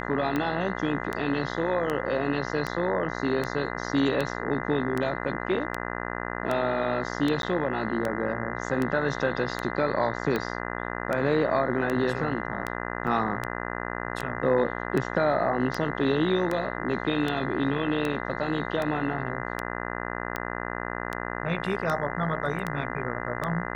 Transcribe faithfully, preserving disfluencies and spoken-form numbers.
पुराना है, क्योंकि एन एस ओ और एन एस एस ओ और C S C S O को मिला करके सी एस ओ बना दिया गया है, सेंट्रल स्टैटिस्टिकल ऑफिस। पहले ही ऑर्गेनाइजेशन था। हाँ, तो इसका आंसर तो यही होगा, लेकिन अब इन्होंने पता नहीं क्या माना है। नहीं ठीक है, आप अपना बताइए, मैं फिर बताता हूँ।